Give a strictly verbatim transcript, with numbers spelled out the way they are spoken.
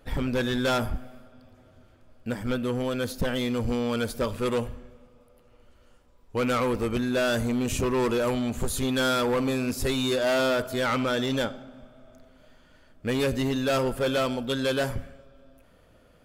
الحمد لله نحمده ونستعينه ونستغفره ونعوذ بالله من شرور أنفسنا ومن سيئات أعمالنا. من يهده الله فلا مضل له